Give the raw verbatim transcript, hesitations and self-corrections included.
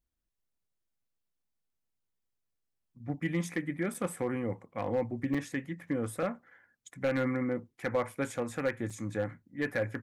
Bu bilinçle gidiyorsa sorun yok. Ama bu bilinçle gitmiyorsa işte ben ömrümü kebapçıda çalışarak geçineceğim. Yeter ki